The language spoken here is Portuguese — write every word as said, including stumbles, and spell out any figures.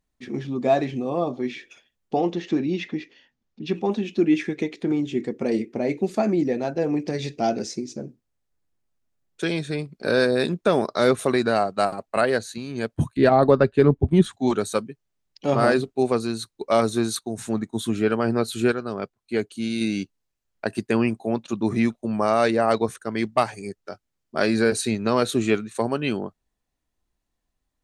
uns lugares novos, pontos turísticos. De pontos de turístico, o que é que tu me indica pra ir? Pra ir com família, nada muito agitado assim, sabe? Sim, sim. É, então, aí eu falei da, da praia assim, é porque a água daqui ela é um pouquinho escura, sabe? Mas Aham. o povo às vezes, às vezes confunde com sujeira, mas não é sujeira não, é porque aqui aqui tem um encontro do rio com o mar e a água fica meio barrenta. Mas assim, não é sujeira de forma nenhuma.